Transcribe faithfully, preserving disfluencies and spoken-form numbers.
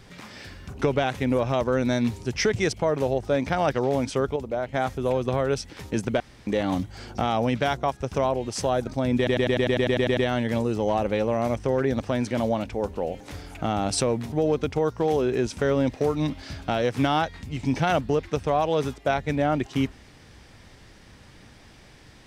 go back into a hover. And then the trickiest part of the whole thing, kind of like a rolling circle, the back half is always the hardest, is the back down. Uh, when you back off the throttle to slide the plane down, down, you're going to lose a lot of aileron authority, and the plane's going to want a torque roll. Uh, so roll with the torque roll is fairly important. Uh, if not, you can kind of blip the throttle as it's backing down to keep